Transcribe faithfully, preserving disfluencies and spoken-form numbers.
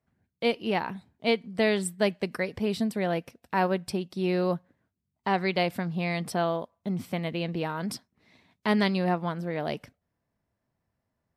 It, yeah. It, there's like the great patients where you're like, I would take you every day from here until infinity and beyond. And then you have ones where you're like,